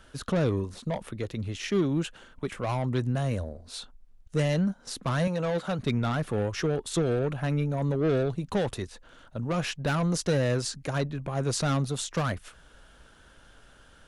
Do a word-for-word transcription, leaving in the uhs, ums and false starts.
his clothes, not forgetting his shoes, which were armed with nails. Then, spying an old hunting knife or short sword hanging on the wall, he caught it, and rushed down the stairs, guided by the sounds of strife.